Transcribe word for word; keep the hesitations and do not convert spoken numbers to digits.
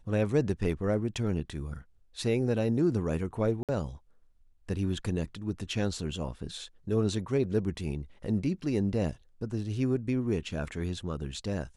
When I have read the paper, I return it to her, saying that I knew the writer quite well, that he was connected with the Chancellor's office, known as a great libertine, and deeply in debt, but that he would be rich after his mother's death.